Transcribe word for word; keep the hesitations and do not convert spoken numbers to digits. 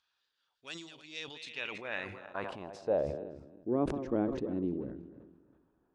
When you will be able to get away, I can't say. We're off the track to anywhere.